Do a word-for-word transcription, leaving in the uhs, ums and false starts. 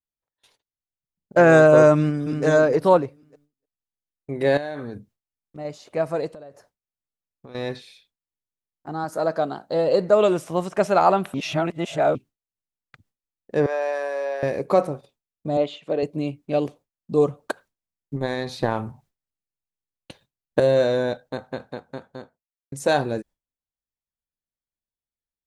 طب أم... آه، ايطالي. جامد. ماشي كده فرق ثلاثة. ماشي. انا هسألك انا آه، ايه الدولة اللي استضافت كأس العالم في الشهر؟ آه، قطر. ماشي فرق اتنين، يلا دورك. ماشي يا عم. آه، آه، آه، آه، آه. سهلة دي.